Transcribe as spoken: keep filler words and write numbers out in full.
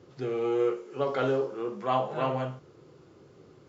the round colour brown brown one